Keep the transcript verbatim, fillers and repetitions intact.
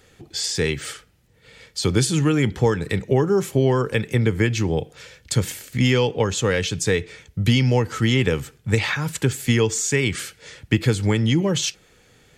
safe. So this is really important. In order for an individual to feel, or sorry, I should say, be more creative, they have to feel safe. Because when you are